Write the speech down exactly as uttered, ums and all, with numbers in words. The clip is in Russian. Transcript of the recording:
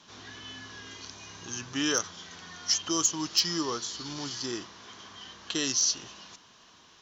сбер что случилось с музей кейси